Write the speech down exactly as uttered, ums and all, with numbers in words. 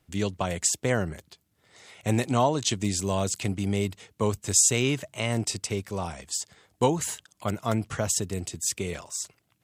revealed by experiment, and that knowledge of these laws can be made both to save and to take lives, both on unprecedented scales.